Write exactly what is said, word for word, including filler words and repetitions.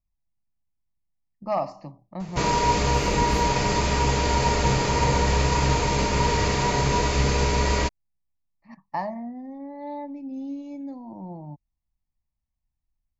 Gosto. Aham. Ah, menino!